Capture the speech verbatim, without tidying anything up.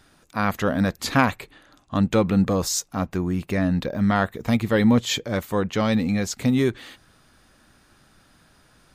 after an attack on Dublin Bus at the weekend. Uh, Mark, thank you very much uh, for joining us. Can you